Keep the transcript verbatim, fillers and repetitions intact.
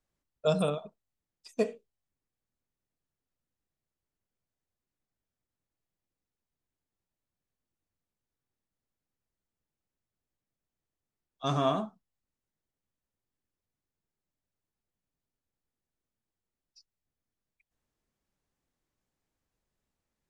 Aham. Aham.